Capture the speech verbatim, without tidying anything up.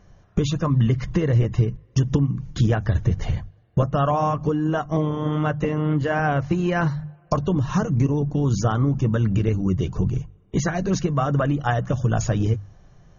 बेशक हम लिखते रहे थे जो तुम किया करते थे। वतरा कुल्ल उम्मतिन जासिया, और तुम हर गिरोह को जानू के बल गिरे हुए देखोगे। इस आयत और उसके बाद वाली आयत का खुलासा यह है